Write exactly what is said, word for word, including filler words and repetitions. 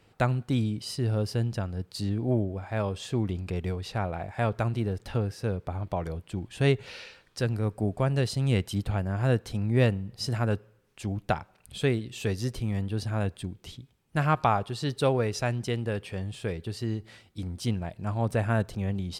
当地适合生长的植物还有树林给留下来，还有当地的特色把它保留住。所以整个谷关的星野集团呢，它的庭院是它的主打，所以水之庭园就是它的主题。那他把就是周围山间的泉水就是引进来，然后在他的庭园里